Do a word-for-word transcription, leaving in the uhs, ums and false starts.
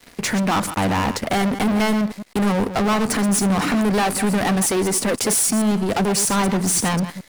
turned off by that. And and then, you know, a lot of times, you know, alhamdulillah, through their M S A, they start to see the other side of Islam.